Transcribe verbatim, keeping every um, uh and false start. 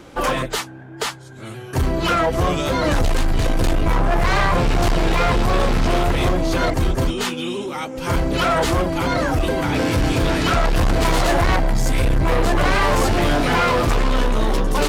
I pop it, I pop it, I get me like